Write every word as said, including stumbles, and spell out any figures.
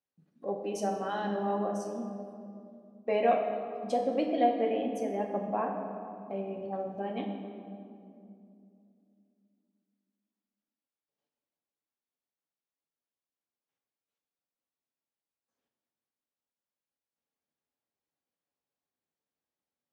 o pisa mano o algo así. Pero, ¿ya tuviste la experiencia de acampar en la montaña?